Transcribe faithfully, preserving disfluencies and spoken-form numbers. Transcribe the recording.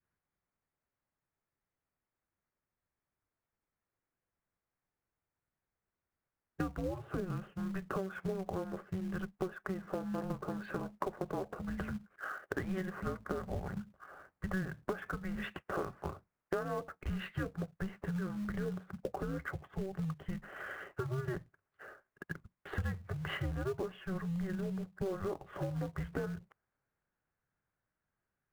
Ya doğru söylüyorsun. Bir tanışma uygulaması indirip başka insanlarla tanışarak kafa dağıtabilirim. E, yeni flörtler bulurum. Bir de başka bir ilişki tarzı. Yani artık ilişki yapmak da istemiyorum, biliyor musun? O kadar çok soğudum ki. Ya böyle e, sürekli bir şeylere başlıyorum yeni umutlarla. Sonra birden